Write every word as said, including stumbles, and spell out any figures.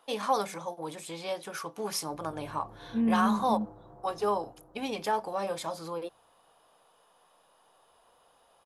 内耗的时候，我就直接就说不行，我不能内耗。然后嗯。我就因为你知道国外有小组作业。